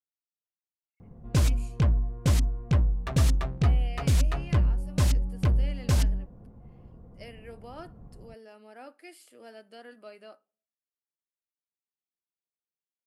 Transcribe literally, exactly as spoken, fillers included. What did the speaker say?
ايه هي العاصمة الاقتصادية للمغرب؟ الرباط ولا مراكش ولا الدار البيضاء؟